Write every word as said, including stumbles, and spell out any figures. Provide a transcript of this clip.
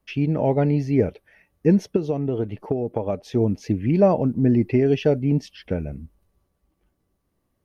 Schienen organisiert, insbesondere die Kooperation ziviler und militärischer Dienststellen.